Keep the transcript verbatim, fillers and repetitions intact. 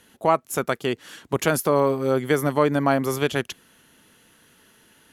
okładce takiej, bo często Gwiezdne Wojny mają zazwyczaj